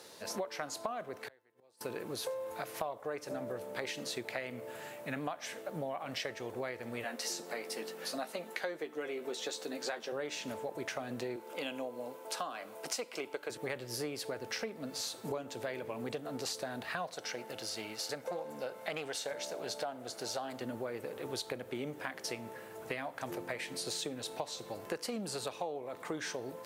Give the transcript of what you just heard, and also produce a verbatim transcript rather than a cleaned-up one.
What transpired with COVID was that it was a far greater number of patients who came in a much more unscheduled way than we'd anticipated. And I think COVID really was just an exaggeration of what we try and do in a normal time, particularly because we had a disease where the treatments weren't available and we didn't understand how to treat the disease. It's important that any research that was done was designed in a way that it was going to be impacting the outcome for patients as soon as possible. The teams as a whole are crucial